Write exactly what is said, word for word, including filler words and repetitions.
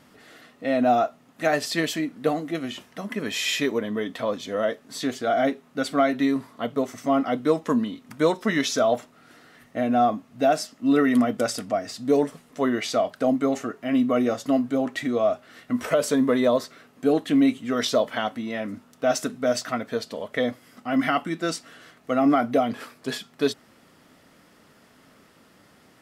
And uh, guys, seriously, don't give a don't give a shit what anybody tells you. All right, seriously, I that's what I do. I build for fun. I build for me. Build for yourself, and um, that's literally my best advice. Build for yourself. Don't build for anybody else. Don't build to uh, impress anybody else. Build to make yourself happy, and that's the best kind of pistol. Okay, I'm happy with this, but I'm not done. This this.